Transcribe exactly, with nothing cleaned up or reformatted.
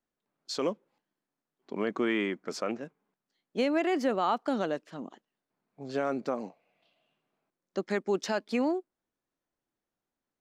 सुनो, तुम्हें कोई पसंद है? ये मेरे जवाब का गलत सवाल। जानता हूँ। तो फिर पूछा क्यों?